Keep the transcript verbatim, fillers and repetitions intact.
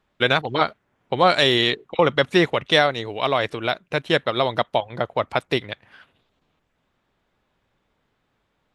เลยนะผมว่าผมว่าไอ้โค้กหรือเป๊ปซี่ขวดแก้วนี่โหอร่อยสุดละถ้าเทียบกับระหว่างกระป๋องกับขวดพลาสติกเนี่ย